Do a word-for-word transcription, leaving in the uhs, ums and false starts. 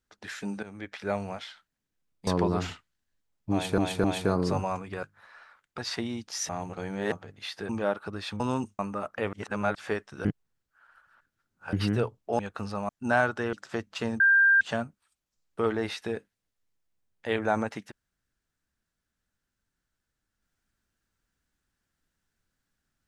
Düşündüğüm bir plan var. Nasip Vallahi olur. Aynen inşallah aynen aynen inşallah. zamanı gel. Ben şeyi hiç sevmiyorum ve abi işte bir arkadaşım onun anda ev temel etti de. Ha Hı hı. İşte o yakın zaman nerede ev teklif edeceğini düşünürken böyle işte evlenme teklif